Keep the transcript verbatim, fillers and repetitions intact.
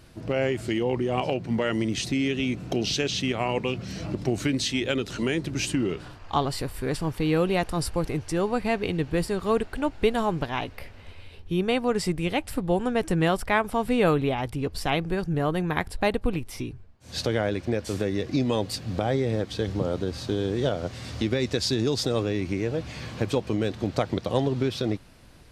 Bij Veolia, Openbaar Ministerie, concessiehouder, de provincie en het gemeentebestuur. Alle chauffeurs van Veolia Transport in Tilburg hebben in de bus een rode knop binnen handbereik. Hiermee worden ze direct verbonden met de meldkamer van Veolia, die op zijn beurt melding maakt bij de politie. Het is toch eigenlijk net of je iemand bij je hebt, zeg maar. Dus uh, ja, je weet dat ze heel snel reageren. Je hebt op het moment contact met de andere bussen. En ik